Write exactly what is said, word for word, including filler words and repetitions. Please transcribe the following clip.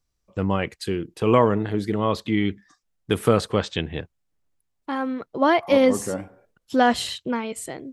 the mic to, to Lauren, who's going to ask you the first question here. Um, what is oh, okay. flush niacin?